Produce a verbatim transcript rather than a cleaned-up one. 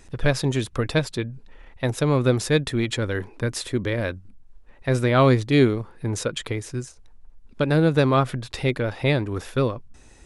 The passengers protested, and some of them said to each other, "That's too bad," as they always do in such cases. But none of them offered to take a hand with Philip.